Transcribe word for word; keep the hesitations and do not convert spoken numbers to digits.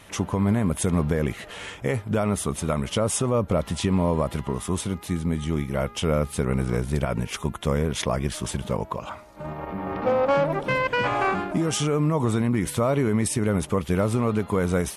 u kome nema crno-belih. E, danas od sedamnaest časova pratit ćemo vaterpolo susret između igrača Crvene zvezde i Radničkog. To je šlagir susret ovog kola. I još mnogo zanimljivih stvari u emisiji Vreme sporta i razonode, koja je zaista